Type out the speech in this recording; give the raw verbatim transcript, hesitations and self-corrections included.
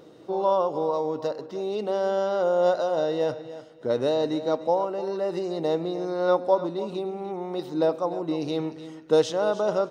الله أو تأتينا آية كذلك قال الذين من قبلهم مثل قولهم تشابهت